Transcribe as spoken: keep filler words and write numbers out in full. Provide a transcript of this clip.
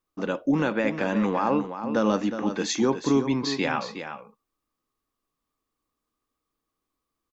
una beca anual de la Diputació Provincial.